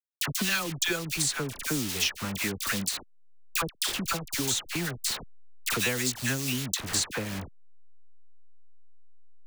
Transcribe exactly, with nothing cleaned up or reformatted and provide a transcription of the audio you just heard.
Now don't be so foolish, my dear prince, but keep up your spirits, for there is no need to despair.